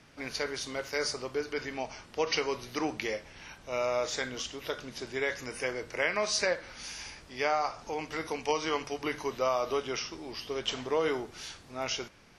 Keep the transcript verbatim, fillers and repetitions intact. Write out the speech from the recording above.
servisom er te es-a da obezbedimo, počev od druge seniorske utakmice, direktne te ve prenose. Ja ovom prilikom pozivam publiku da dođe u što većem broju u naše